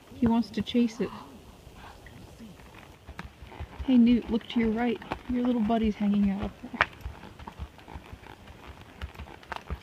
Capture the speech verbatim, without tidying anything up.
He wants to chase it. Hey Newt, look to your right. Your little buddy's hanging out up there.